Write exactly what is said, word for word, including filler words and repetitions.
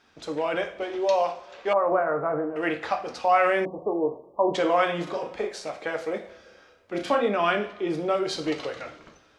to ride it, but you are you are aware of having to really cut the tyre in to sort of hold your line, and you've got to pick stuff carefully. But a twenty-nine is noticeably quicker.